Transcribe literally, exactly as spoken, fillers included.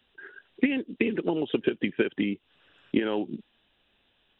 being being almost a fifty-fifty, you know,